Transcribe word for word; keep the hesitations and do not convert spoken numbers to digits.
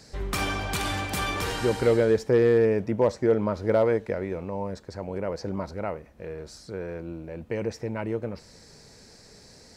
Yo creo que de este tipo ha sido el más grave que ha habido, no es que sea muy grave, es el más grave, es el, el peor escenario que nos...